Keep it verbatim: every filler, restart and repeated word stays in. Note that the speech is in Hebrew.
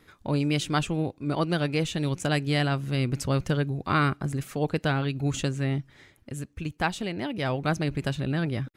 או אם יש משהו מאוד מרגש שאני רוצה להגיע אליו בצורה יותר רגועה, אז לפרוק את הריגוש הזה, איזו פליטה של אנרגיה, האורגזמה היא פליטה של אנרגיה.